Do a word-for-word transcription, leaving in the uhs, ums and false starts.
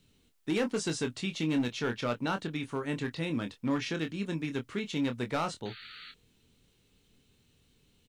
The emphasis of teaching in the church ought not to be for entertainment, nor should it even be the preaching of the gospel.